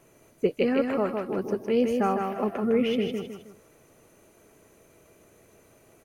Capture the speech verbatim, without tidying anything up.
The airport was the base of operations.